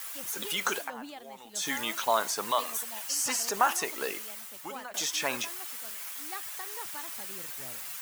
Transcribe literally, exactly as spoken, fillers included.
And if you could add one or two new clients a month, systematically, wouldn't that just change